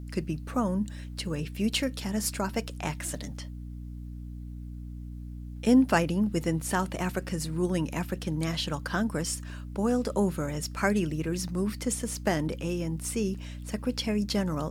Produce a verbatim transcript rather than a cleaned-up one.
could be prone to a future catastrophic accident. Infighting within South Africa's ruling African National Congress boiled over as party leaders moved to suspend A N C Secretary General